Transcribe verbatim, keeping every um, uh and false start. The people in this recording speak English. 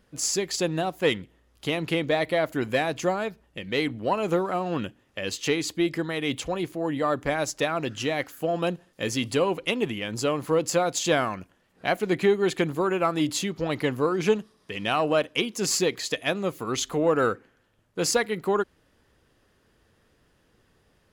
six to nothing. Cam came back after that drive and made one of their own, as Chase Speaker made a twenty-four yard pass down to Jack Fullman as he dove into the end zone for a touchdown. After the Cougars converted on the two-point conversion, they now led eight to six to end the first quarter. The second quarter